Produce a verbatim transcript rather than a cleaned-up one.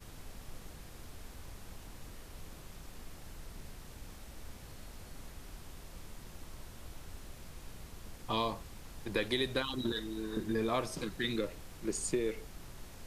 اه، ده الجيل الدعم لل... للارسنال فينجر، للسير.